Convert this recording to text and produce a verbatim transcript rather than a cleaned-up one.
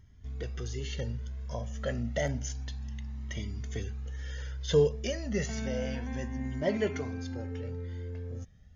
deposition of condensed thin film. So in this way, with magnetron sputtering,